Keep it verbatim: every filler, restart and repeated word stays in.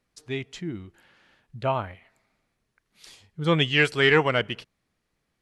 they too die. It was only years later when I became